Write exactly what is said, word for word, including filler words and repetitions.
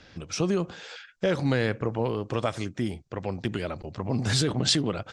επεισόδιο. Έχουμε προπο... πρωταθλητή, προπονητή πήγα να πω, προπονητές έχουμε σίγουρα